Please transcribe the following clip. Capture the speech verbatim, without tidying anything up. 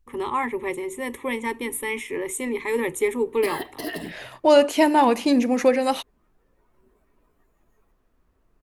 可能二十块钱，现在突然一下变三十了，心里还有点接受不了呢。我的天呐，我听你这么说真的好。